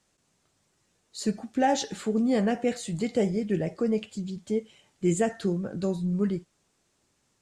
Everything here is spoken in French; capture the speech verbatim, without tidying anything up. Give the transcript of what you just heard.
Ce couplage fournit un aperçu détaillé de la connectivité des atomes dans une molécule.